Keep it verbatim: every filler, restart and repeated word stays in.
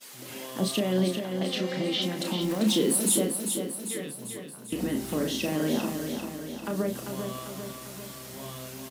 Australian electoral commissioner Tom Rogers says treatment for Australia. A rec- a rec-